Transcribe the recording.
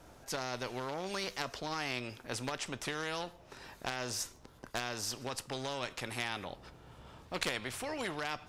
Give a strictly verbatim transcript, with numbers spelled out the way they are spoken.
Uh, that we're only applying as much material as, as what's below it can handle. Okay, before we wrap